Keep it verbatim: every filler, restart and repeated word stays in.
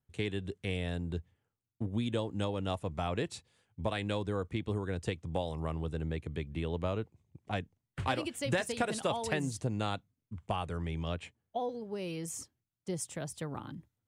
and we don't know enough about it. But I know there are people who are going to take the ball and run with it and make a big deal about it. I, I, I think it's safe to say that kind of stuff tends to not bother me much. Always distrust Iran.